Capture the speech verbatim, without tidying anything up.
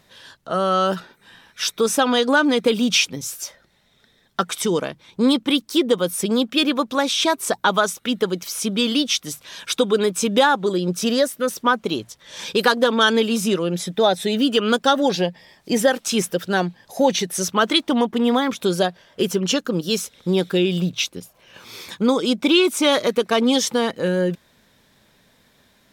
э, что самое главное – это личность актера. Не прикидываться, не перевоплощаться, а воспитывать в себе личность, чтобы на тебя было интересно смотреть. И когда мы анализируем ситуацию и видим, на кого же из артистов нам хочется смотреть, то мы понимаем, что за этим человеком есть некая личность. Ну и третье – это, конечно,